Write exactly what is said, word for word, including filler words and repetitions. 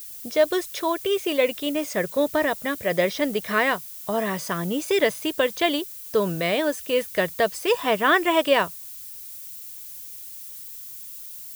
जब उस छोटी सी लड़की ने सड़कों पर अपना प्रदर्शन दिखाया और आसानी से रस्सी पर चली तो मैं उसके इस करतब से हैरान रह गया।